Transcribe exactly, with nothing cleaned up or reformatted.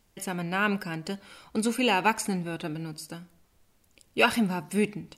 seltsamen Namen kannte und so viele Erwachsenenwörter benutzte. Joachim war wütend.